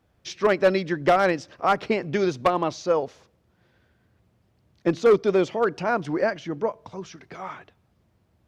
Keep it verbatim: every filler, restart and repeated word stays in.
strength. I need your guidance. I can't do this by myself. And so through those hard times, we actually are brought closer to God.